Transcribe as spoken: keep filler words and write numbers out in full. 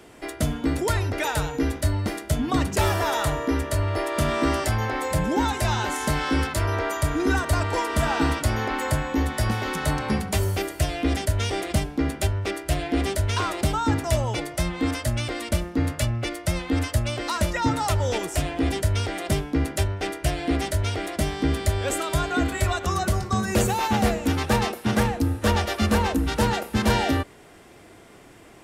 Cuenca, Machala, Guayas, La Tacunga. Amado, allá vamos. Esa mano arriba, todo el mundo dice.